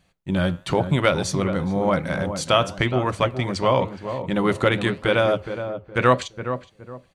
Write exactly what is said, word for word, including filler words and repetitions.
you know, talking about this a little bit more, and it starts people reflecting as well. You know, we've got to give better, better options.